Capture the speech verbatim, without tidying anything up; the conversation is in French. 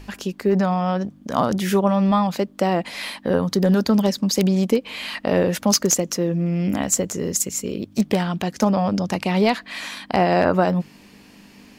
Et que dans, dans, du jour au lendemain, en fait, t'as, euh, on te donne autant de responsabilités. Euh, je pense que ça te, ça te, c'est, c'est hyper impactant dans, dans ta carrière. Euh, voilà, donc